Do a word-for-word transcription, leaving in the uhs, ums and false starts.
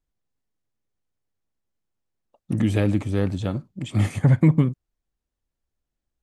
Güzeldi güzeldi canım. Şimdi ben bu